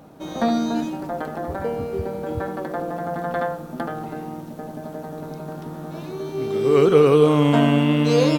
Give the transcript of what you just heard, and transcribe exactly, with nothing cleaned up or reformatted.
Guru